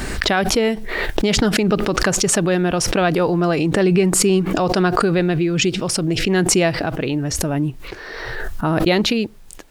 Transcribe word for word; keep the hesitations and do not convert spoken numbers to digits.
Čaute. V dnešnom Finbot podcaste sa budeme rozprávať o umelej inteligencii a o tom, ako ju vieme využiť v osobných financiách a pri investovaní. Janči,